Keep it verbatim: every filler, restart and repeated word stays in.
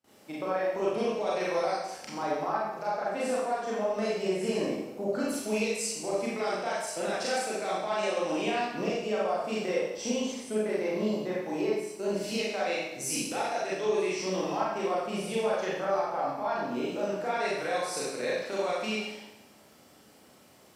îi pare produc cu adevărat mai mari, dacă ar fi să facem o medie zilnic, cu câți puieți vor fi plantați în această campanie în România, media va fi de cinci sute de mii de puieți în fiecare zi. Data de douăzeci și unu martie va fi ziua centrală a campaniei, în care vreau să cred că va fi